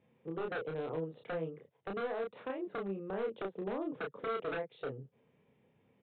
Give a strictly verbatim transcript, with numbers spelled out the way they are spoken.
live it in our own strength. And there are times when we might just long for clear direction.